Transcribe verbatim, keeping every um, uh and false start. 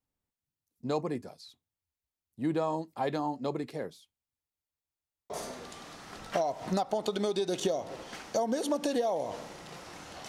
Nobody does. You don't, I don't, nobody cares. Ó, na ponta do meu dedo aqui, ó. É o mesmo material, ó.